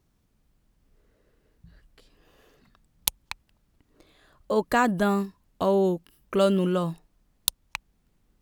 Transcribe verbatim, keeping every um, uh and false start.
Okadang ou klonu lo.